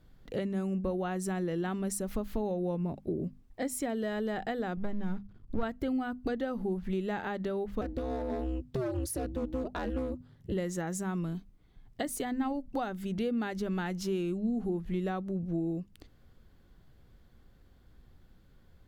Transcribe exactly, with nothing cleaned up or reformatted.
ene ŋu be woazã le lãmesẽfefewɔwɔ me o. Esia le ale elabena woate ŋu akpe ɖe hoŋlila aɖewo ƒe dɔwɔwɔ ŋu to ŋusẽdodo alo le zazã me. Esia na wokpɔa viɖe madzemadze wu hoŋlila bubuwo.